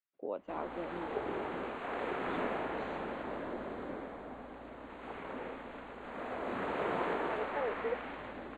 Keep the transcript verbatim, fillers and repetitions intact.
国家公务。